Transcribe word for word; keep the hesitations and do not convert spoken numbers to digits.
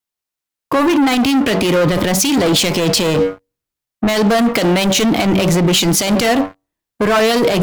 Covid nineteen પ્રતિરોધક રસી લઈ શકે છે. Melbourne convention and exhibition centre, royal